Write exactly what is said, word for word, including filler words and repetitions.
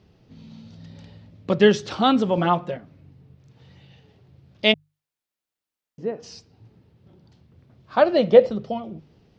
But there's tons of them out there. And exist. How did they get to the point